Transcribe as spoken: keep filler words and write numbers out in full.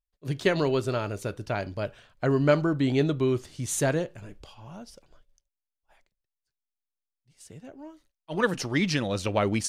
The camera wasn't on us at the time, but I remember being in the booth. He said it, and I paused. I'm like, did he say that wrong? I wonder if it's regional as to why we